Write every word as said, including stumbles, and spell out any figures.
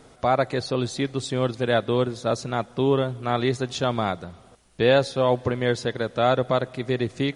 para que solicite dos senhores vereadores a assinatura na lista de chamada. Peço ao primeiro secretário para que verifique